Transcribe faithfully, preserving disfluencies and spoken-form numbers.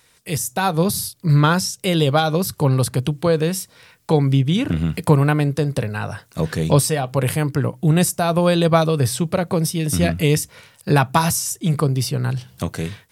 estados más elevados con los que tú puedes convivir uh-huh. con una mente entrenada. Okay. O sea, por ejemplo, un estado elevado de supraconsciencia uh-huh. es la paz incondicional. Okay.